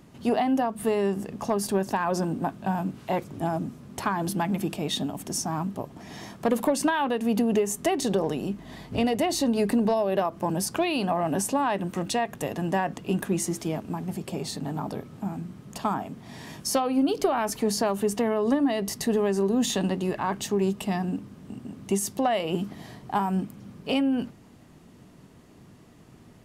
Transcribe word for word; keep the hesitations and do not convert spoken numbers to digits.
you end up with close to a thousand um, um, times magnification of the sample. But of course, now that we do this digitally, in addition, you can blow it up on a screen or on a slide and project it, and that increases the magnification another um, time. So you need to ask yourself, is there a limit to the resolution that you actually can display um, in